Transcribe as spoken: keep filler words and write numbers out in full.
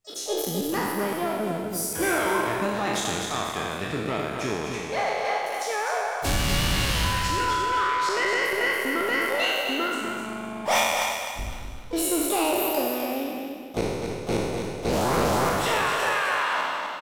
The high street after little brother George.